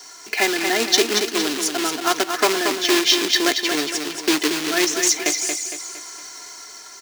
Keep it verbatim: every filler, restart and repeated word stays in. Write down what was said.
became a major influence among other prominent Jewish intellectuals, including Moses Hess.